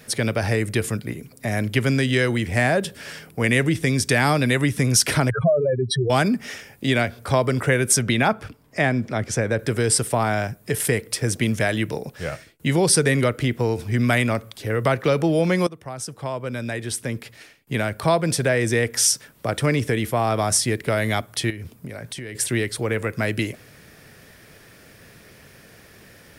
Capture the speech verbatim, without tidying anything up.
it's going to behave differently. And given the year we've had, when everything's down and everything's kind of correlated to one, you know, carbon credits have been up. And like I say, that diversifier effect has been valuable. Yeah. You've also then got people who may not care about global warming or the price of carbon, and they just think, you know, carbon today is X. By twenty thirty-five, I see it going up to, you know, two X, three X, whatever it may be.